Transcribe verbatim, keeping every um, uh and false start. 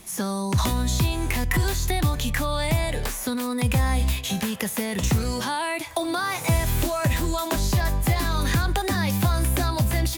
そう本心隠しても聞こえるその願い響かせる True Heart お前 F ワード不安も shut down 半端ないファンさも全知